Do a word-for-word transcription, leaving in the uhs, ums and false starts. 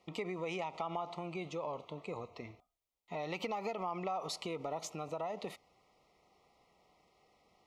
उनके भी वही अहकामात होंगे जो औरतों के होते हैं। लेकिन अगर मामला उसके बरक्स नज़र आए तो